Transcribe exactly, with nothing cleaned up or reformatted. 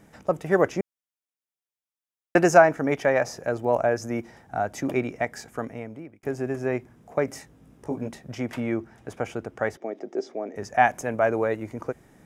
I'd love to hear what you the design from H I S as well as the uh, two eighty X from A M D, because it is a quite potent G P U, especially at the price point that this one is at. And by the way, you can click